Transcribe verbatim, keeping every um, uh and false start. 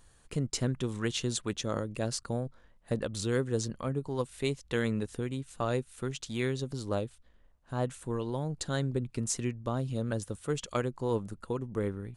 Contempt of Riches, which our Gascon had observed as an article of faith during the thirty-five first years of his life, had for a long time been considered by him as the first article of the code of bravery.